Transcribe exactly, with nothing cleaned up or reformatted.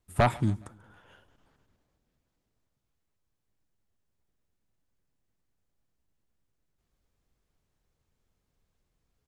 فحم.